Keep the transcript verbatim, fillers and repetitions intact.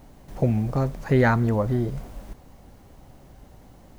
ผมก็พยายามอยู่อะพี่